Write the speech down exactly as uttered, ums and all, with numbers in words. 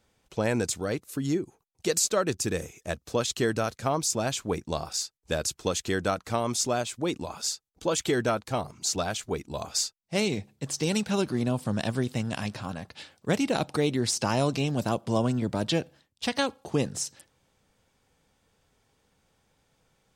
Plan that's right for you. Get started today at plushcare.com slash weight loss. That's plushcare.com slash weight loss. plushcare.com slash weight loss. Hey, it's Danny Pellegrino from Everything Iconic. Ready to upgrade your style game without blowing your budget? Check out Quince.